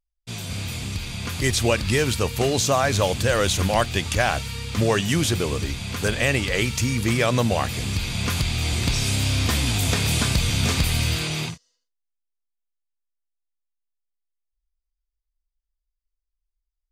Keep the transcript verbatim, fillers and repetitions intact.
It's what gives the full-size Alteris from Arctic Cat more usability than any A T V on the market.